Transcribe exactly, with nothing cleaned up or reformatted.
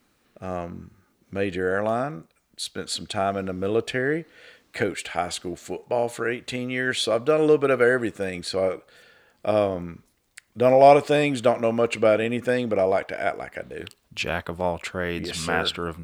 um, major airline, spent some time in the military, coached high school football for eighteen years. So I've done a little bit of everything. So I um, done a lot of things, don't know much about anything, but I like to act like I do. Jack of all trades, yes, master of